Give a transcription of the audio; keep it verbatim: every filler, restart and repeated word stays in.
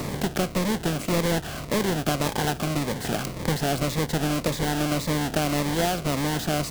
y que penitenciaria orientada a la convivencia. Pues a las dos y ocho minutos en la menos en Canarias vamos a